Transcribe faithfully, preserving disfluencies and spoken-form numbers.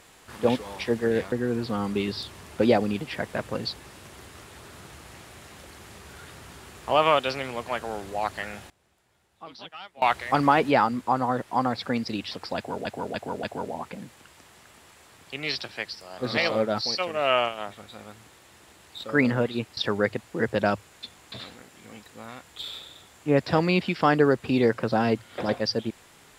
Don't trigger trigger the zombies. But yeah, we need to check that place. I love how it doesn't even look like we're walking. It looks like I'm walking. On my yeah, on on our on our screens it each looks like we're like we're like we're like we're walking. He needs to fix that. There's hey, a soda. Soda. soda. Green hoodie to rip it rip it up. That. Yeah, tell me if you find a repeater, because I, like I said,